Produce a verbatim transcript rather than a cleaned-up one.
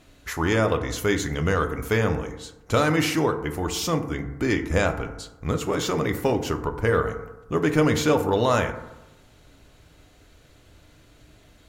Realities facing American families. Time is short before something big happens, and that's why so many folks are preparing. They're becoming self-reliant.